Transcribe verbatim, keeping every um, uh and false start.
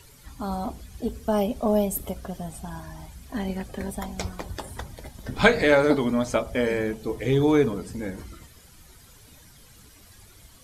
あ、いっぱい応援してください。ありがとうございます。はい、えー、ありがとうございました。えっと、エーオーエー のですね、